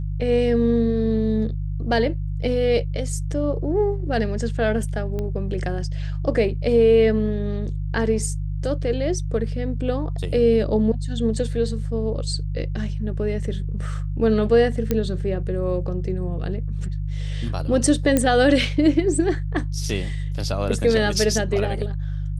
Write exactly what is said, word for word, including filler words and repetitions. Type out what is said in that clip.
Em, vale. eh, esto. Uh, vale, muchas palabras tabú complicadas. Ok. em, Aristóteles, por ejemplo, Sí. eh, o muchos, muchos filósofos. eh, ay, no podía decir. uf, bueno, no podía decir filosofía, pero continúo, ¿vale? Vale, vale. Muchos pensadores. Sí, pensadores, Es que me da tensiones. Sí, sí, pereza madre mía. tirarla.